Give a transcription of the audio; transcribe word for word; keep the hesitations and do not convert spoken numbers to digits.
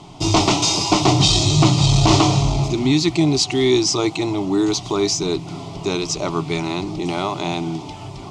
The music industry is like in the weirdest place that that it's ever been in, you know, and